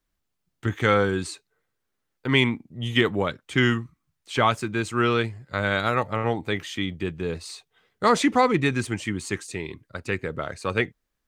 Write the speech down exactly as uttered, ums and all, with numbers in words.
because, I mean, you get what, two shots at this, really? Uh, I don't I don't think she did this. No, she probably did this when she was sixteen. I take that back. So I think